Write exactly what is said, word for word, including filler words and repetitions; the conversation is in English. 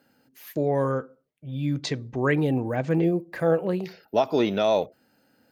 for you to bring in revenue currently? Luckily, no.